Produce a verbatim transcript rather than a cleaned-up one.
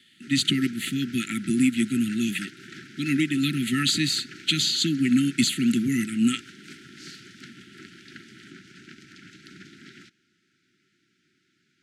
this story before, but I believe you're going to love it. I'm going to read a lot of verses just so we know it's from the Word. I'm not.